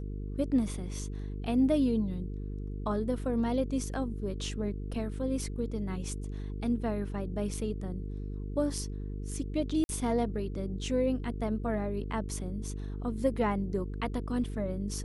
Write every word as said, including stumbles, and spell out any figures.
witnesses, and the union, all the formalities of which were carefully scrutinized and verified by Satan, was secretly celebrated during a temporary absence of the Grand Duke at a conference